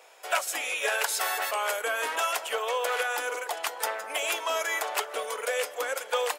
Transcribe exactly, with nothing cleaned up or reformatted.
Nacías para no llorar, ni morir por tu recuerdo.